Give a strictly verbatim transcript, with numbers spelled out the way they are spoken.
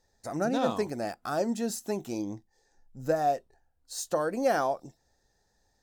I'm not no. even thinking that. I'm just thinking that starting out,